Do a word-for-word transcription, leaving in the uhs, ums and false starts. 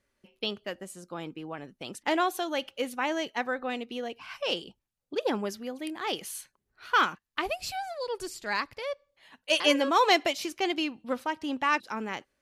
think that this is going to be one of the things. And also, like, is Violet ever going to be like, hey, Liam was wielding ice? Huh. I think she was a little distracted in the know. moment, but she's going to be reflecting back on that